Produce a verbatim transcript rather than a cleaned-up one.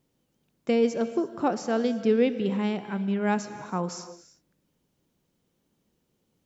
there is a food court selling Durian behind Amira's house